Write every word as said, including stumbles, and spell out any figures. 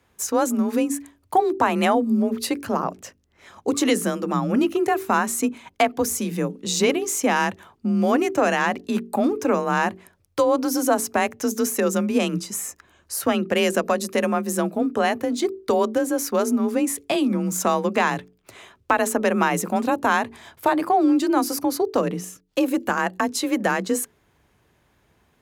suas nuvens com um painel multi-cloud. Utilizando uma única interface, é possível gerenciar, monitorar e controlar todos os aspectos dos seus ambientes. Sua empresa pode ter uma visão completa de todas as suas nuvens em um só lugar. Para saber mais e contratar, fale com um de nossos consultores. Evitar atividades